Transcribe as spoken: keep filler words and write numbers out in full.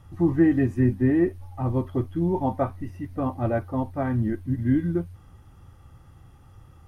Vous pouvez les aider à votre tour en participant à la campagne Ulule.